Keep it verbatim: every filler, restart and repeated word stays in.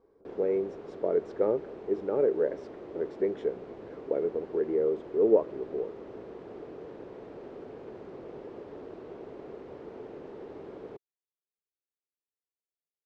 Plains spotted skunk is not at risk of extinction. Wyoming Public Radio's Will Walkie report.